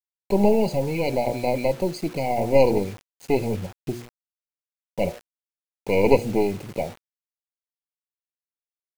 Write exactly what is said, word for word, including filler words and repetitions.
Tenemos, amiga, la, la, la tóxica verde. Sí, es la misma. Sí, sí. Bueno, te deberías sentir identificado.